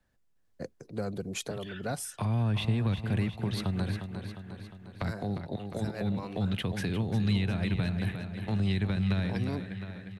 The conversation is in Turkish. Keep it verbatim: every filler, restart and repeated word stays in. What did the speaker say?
E, Döndürmüşler onu biraz. Aa şey var, Karayip Korsanları. Bak Ha, o, bak o- onu, severim onu, onu onları. çok seviyorum. Onun yeri ayrı bende. Onun yeri bende ayrı. Onun